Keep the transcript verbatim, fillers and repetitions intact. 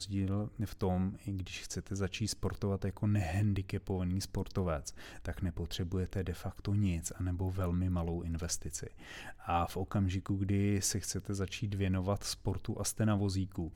rozdíl v tom, i když chcete začít sportovat jako nehandicapovaný sportovec, tak nepotřebujete de facto nic anebo velmi malou investici. A v okamžiku, kdy se chcete začít věnovat sportu a jste na vozíku,